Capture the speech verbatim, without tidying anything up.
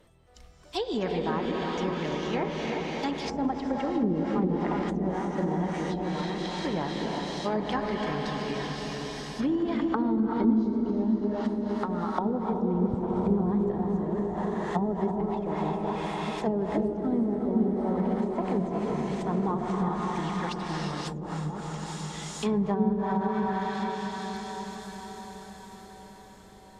Hey everybody, Dear Billy here. Thank you so much for joining me for another episode of the Monofuji Monofuji or Gyakutenki Era. We um finished uh, all of his main stuff in the last episode, all of his extra stuff. So this time we're going for the second season from knocking out the first one was unlocked. And uh